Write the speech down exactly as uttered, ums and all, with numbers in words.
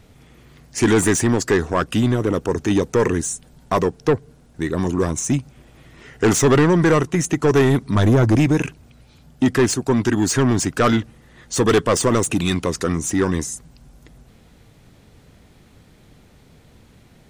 Si les decimos que Joaquina de la Portilla Torres adoptó, digámoslo así, el sobrenombre artístico de María Grieber y que su contribución musical sobrepasó a las quinientas canciones.